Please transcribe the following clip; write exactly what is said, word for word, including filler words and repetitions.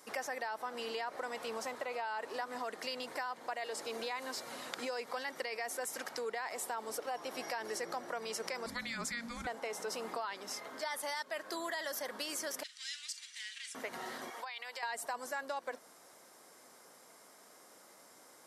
En Sagrada Familia prometimos entregar la mejor clínica para los quindianos y hoy con la entrega de esta estructura estamos ratificando ese compromiso que hemos venido haciendo durante estos cinco años. Ya se da apertura a los servicios que podemos contar al respecto. Bueno, ya estamos dando apertura.